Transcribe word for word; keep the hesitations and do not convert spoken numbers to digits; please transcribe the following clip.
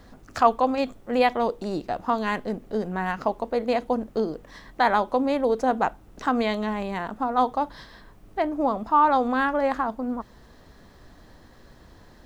เขาก็ไม่เรียกเราอีกอะพองานอื่นๆมาเขาก็ไปเรียกคนอื่นแต่เราก็ไม่รู้จะแบบทำยังไงอะเพราะเราก็เป็นห่วงพ่อเรามากเลยค่ะคุณหมอ